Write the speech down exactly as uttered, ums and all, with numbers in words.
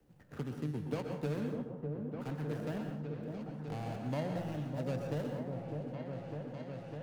Pretty simple. Doctor, one hundred percent. Uh, Moleman, as I said.